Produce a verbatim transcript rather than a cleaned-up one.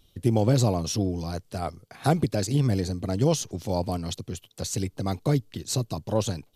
Timo Vesalan suulla, että hän pitäisi ihmeellisempänä, jos U F O-havainnoista pystyttäisiin selittämään kaikki sata prosenttia.